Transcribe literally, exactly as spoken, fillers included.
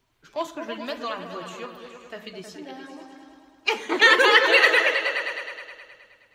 Je pense que je vais le mettre dans la voiture. T'as fait des signes derrière moi.